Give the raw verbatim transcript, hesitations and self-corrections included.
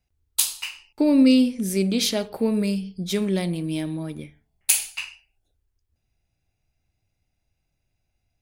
Kumi zidisha kumi jumla ni mia moja.